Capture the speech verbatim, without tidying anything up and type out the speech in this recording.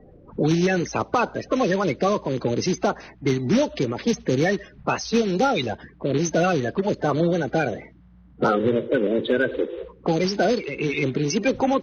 William Zapata. Estamos ya conectados con el congresista del bloque magisterial Pasión Dávila. Congresista Dávila, ¿cómo está? Muy buena tarde. Ah, buenas tardes, muchas gracias. Congresista, a ver, eh, en principio, ¿cómo